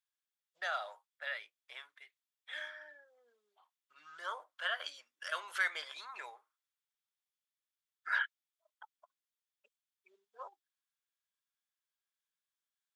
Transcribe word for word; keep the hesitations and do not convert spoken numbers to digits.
Não, peraí. M P... Não, peraí. É um vermelhinho? Não.